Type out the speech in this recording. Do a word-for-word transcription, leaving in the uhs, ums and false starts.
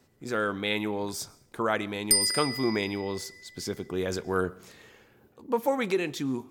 These are manuals, karate manuals, kung fu manuals specifically, as it were. Before we get into